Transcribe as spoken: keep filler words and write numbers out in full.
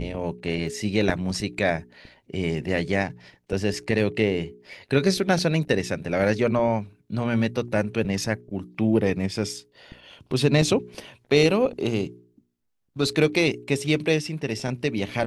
eh, o que sigue la música eh, de allá. Entonces creo que creo que es una zona interesante. La verdad yo no no me meto tanto en esa cultura, en esas, pues en eso, pero eh, pues creo que que siempre es interesante viajar